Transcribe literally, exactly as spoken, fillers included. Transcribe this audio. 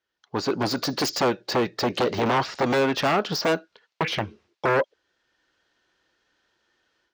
Was it was it to, just to, to, to get him off the murder charge? Was that question? Or